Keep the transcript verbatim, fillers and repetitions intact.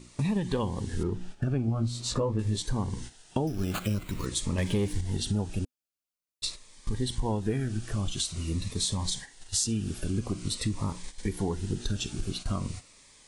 I had a dog who, having once scalded his tongue, always afterwards when I gave him his milk and put his paw very cautiously into the saucer to see if the liquid was too hot before he would touch it with his tongue.